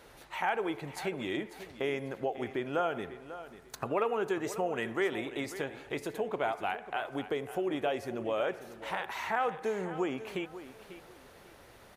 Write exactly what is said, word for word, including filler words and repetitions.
How do we continue in what we've been learning? And what I want to do this morning really is to is to talk about that. Uh, we've been forty days in the Word. How, how do we keep